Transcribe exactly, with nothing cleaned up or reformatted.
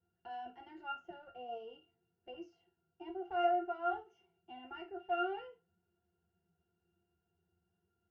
Um, and there's also a bass amplifier involved and a microphone.